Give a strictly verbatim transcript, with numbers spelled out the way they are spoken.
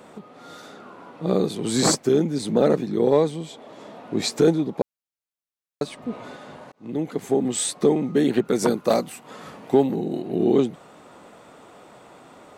as, os estandes maravilhosos, o estande do Plástico. Nunca fomos tão bem representados como hoje.